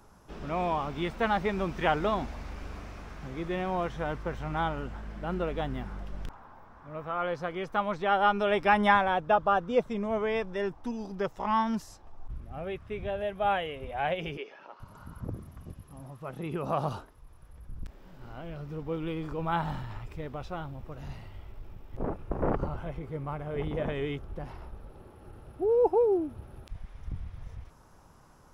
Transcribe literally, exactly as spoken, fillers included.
Bueno, aquí están haciendo un triatlón. Aquí tenemos al personal dándole caña. Bueno, chavales, aquí estamos ya dándole caña a la etapa diecinueve del Tour de France. La Vística del Valle, ahí. Vamos para arriba. Hay otro pueblito más que pasamos por ahí. Ay, qué maravilla de vista. Uh-huh.